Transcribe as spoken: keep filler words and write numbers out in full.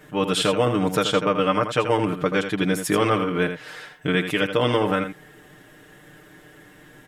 בהוד השרון, במוצא שבת ברמת שרון, ופגשתי בנס ציונה ובקריית אונו, ואני...